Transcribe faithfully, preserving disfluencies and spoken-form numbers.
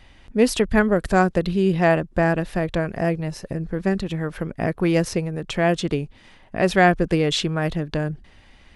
Mister Pembroke thought that he had a bad effect on Agnes and prevented her from acquiescing in the tragedy as rapidly as she might have done.